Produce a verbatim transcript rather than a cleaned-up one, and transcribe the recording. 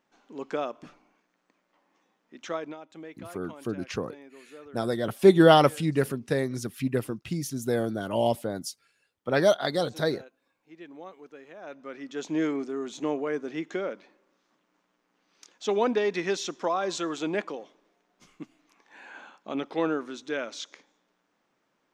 look up. He tried not to make for, for Detroit. Now they got to figure out a few different things, a few different pieces there in that offense. But I got I got to tell you, he didn't want what they had, but he just knew there was no way that he could. So one day, to his surprise, there was a nickel on the corner of his desk.